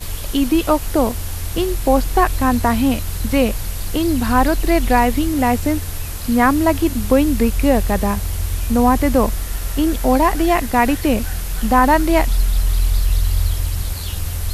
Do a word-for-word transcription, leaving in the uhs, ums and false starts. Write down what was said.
ᱤᱫᱤ ᱚᱠᱛᱚ ᱤᱧ ᱯᱚᱥᱛᱟᱜ ᱠᱟᱱ ᱛᱟᱦᱮᱸ ᱡᱮ ᱤᱧ ᱵᱷᱟᱨᱚᱛ ᱨᱮ ᱰᱨᱟᱭᱵᱷᱤᱝ ᱞᱟᱭᱥᱮᱱᱥ ᱧᱟᱢ ᱞᱟᱹᱜᱤᱫ ᱵᱟᱹᱧ ᱨᱤᱠᱟᱹ ᱟᱠᱟᱫᱟ ᱾ ᱱᱚᱣᱟ ᱛᱮᱫᱚ ᱤᱧ ᱚᱲᱟᱜ ᱨᱮᱭᱟᱜ ᱜᱟᱹᱰᱤᱛᱮ ᱫᱟᱬᱟᱱ ᱨᱮᱭᱟᱜ